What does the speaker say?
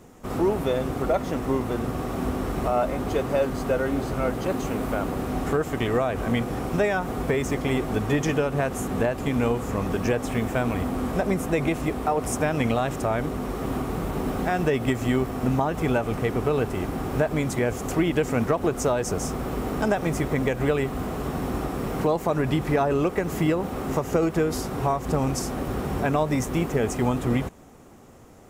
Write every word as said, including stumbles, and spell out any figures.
proven, production proven uh, inkjet heads that are used in our Jetstream family. Perfectly right. I mean, they are basically the Digidot heads that you know from the Jetstream family. That means they give you outstanding lifetime and they give you the multi-level capability. That means you have three different droplet sizes, and that means you can get really twelve hundred D P I look and feel for photos, halftones, and all these details you want to reproduce.